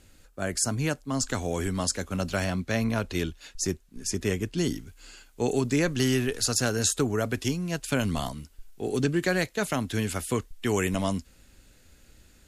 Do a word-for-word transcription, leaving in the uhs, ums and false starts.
verksamhet man ska ha, hur man ska kunna dra hem pengar till sitt, sitt eget liv. Och, och det blir så att säga det stora betinget för en man. Och, och det brukar räcka fram till ungefär fyrtio år innan man